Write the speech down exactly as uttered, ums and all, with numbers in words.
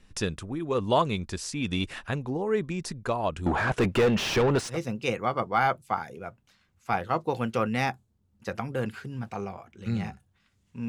We were longing to see thee, and glory be to God who hath again shown us ให้สังเกตว่าแบบว่าฝ่ายแบบฝ่ายครอบครัวคนจนเนี่ยจะต้องเดินขึ้นมาตลอดอะไรเงี้ย